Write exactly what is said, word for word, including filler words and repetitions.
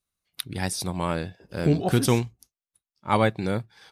wie heißt es nochmal, ähm, Kürzung arbeiten, ne?